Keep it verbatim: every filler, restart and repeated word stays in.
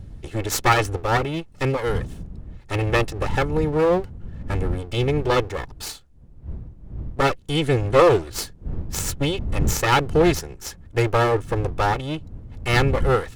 who despised the body and the earth, and invented the heavenly world and the redeeming blood drops. But even those sweet and sad poisons they borrowed from the body and the earth,